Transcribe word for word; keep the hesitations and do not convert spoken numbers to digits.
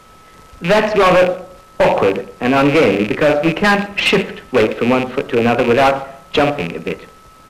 That's rather awkward and ungainly because we can't shift weight from one foot to another without jumping a bit.